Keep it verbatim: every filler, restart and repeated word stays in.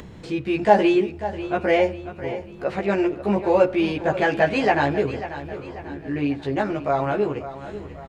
Pi in cadril, apre, che facevano come poi per che al cadril non avevo. Lui sognava non pagava una viure.